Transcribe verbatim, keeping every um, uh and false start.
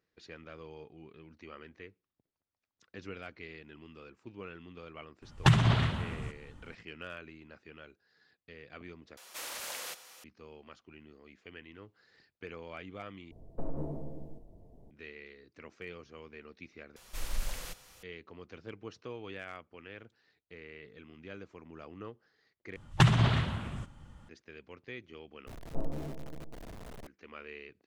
se han dado últimamente. Es verdad que en el mundo del fútbol, en el mundo del baloncesto eh, regional y nacional, eh, ha habido mucho ámbito masculino y femenino, pero ahí va mi de trofeos o de noticias. Eh, como tercer puesto voy a poner eh, el Mundial de Fórmula uno de este deporte. Yo, bueno, el tema de